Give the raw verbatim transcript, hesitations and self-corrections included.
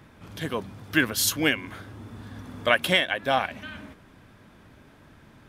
take a bit of a swim, but I can't, I die.